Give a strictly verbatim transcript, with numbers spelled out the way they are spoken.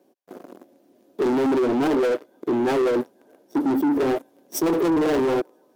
El nombre anáhuac en náhuatl significa cerca del agua